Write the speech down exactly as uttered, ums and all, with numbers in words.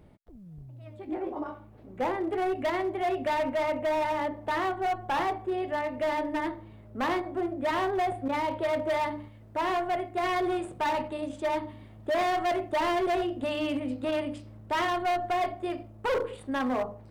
Gandrai, gandrai, ga-ga-ga, tavo pati ragana, man bundelis nekepė, pavartelis pakišė, tie varteliai girgž, girgž, tavo pati pukšt namo.